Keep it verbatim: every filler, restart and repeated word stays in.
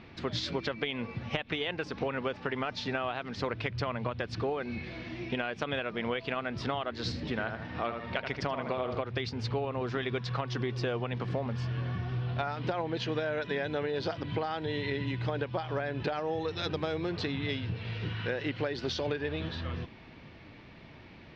which which I've been happy and disappointed with pretty much. You know, I haven't sort of kicked on and got that score, and you know, it's something that I've been working on. And tonight, I just, you know, I, I kicked on and got got a decent score, and it was really good to contribute to a winning performance. Uh, Daryl Mitchell there at the end. I mean, is that the plan? You, you kind of bat around Daryl at, at the moment. He he, uh, he plays the solid innings.